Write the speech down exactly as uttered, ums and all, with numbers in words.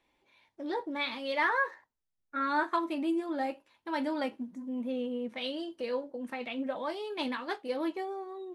Lướt mạng gì đó. Ờ, không thì đi du lịch, nhưng mà du lịch, ừm, thì phải, kiểu, cũng phải rảnh rỗi này nọ các kiểu thôi chứ.